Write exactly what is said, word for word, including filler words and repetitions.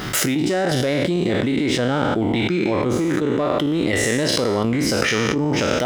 Freecharge banking ऍप्लिकेशनाक O T P autofill करपाक तुम्ही S M S परवानगी सक्षम करूंक शकता